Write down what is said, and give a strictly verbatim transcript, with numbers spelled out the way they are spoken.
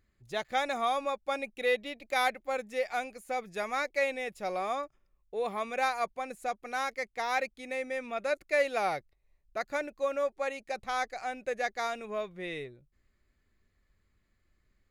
जखन हम अपन क्रेडिट कार्ड पर जे अंक सब जमा कयने छलहुँ ओ हमरा अपन सपनाक कार किनयमे मदति कयलक तखन कोनो परीकथाक अन्त जकाँ अनुभव भेल।